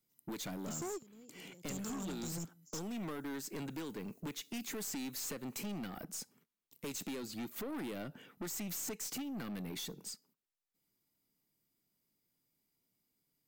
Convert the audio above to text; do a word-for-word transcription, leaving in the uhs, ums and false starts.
which I love, and Hulu's Only Murders in the Building, which each received seventeen nods. H B O's Euphoria received sixteen nominations.